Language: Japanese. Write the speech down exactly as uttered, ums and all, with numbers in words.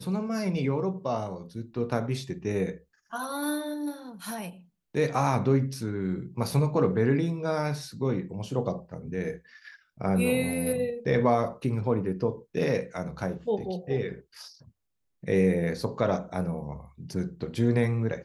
その前にヨーロッパをずっと旅してて、ああ、はい。で、ああ、ドイツ、まあその頃ベルリンがすごい面白かったんで、あへの、え、で、ワーキングホリデー取って、あの、帰っほうてほうほう。きて、えーそこから、あの、ずっとじゅうねんぐらい